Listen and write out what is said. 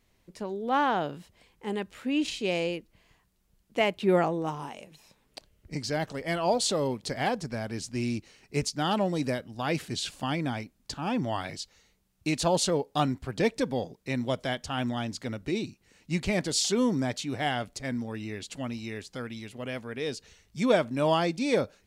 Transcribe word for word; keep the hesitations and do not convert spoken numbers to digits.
to love and appreciate that you're alive. Exactly. And also to add to that is the, it's not only that life is finite time-wise, it's also unpredictable in what that timeline's going to be. You can't assume that you have ten more years, twenty years, thirty years, whatever it is. You have no idea.